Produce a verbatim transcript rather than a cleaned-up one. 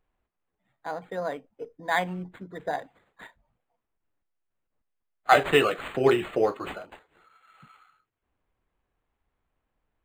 I would feel like ninety-two percent. I'd say like forty-four percent.